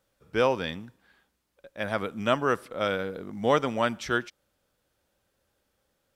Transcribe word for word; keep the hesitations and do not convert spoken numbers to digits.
building and have a number of, uh, more than one church